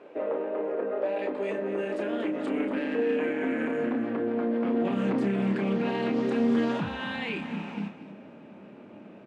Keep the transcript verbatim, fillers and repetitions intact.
Back when the times were better, I want to go back tonight.